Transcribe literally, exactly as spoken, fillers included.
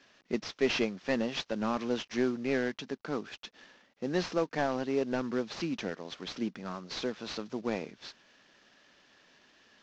Its fishing finished, the Nautilus drew nearer to the coast. In this locality a number of sea turtles were sleeping on the surface of the waves.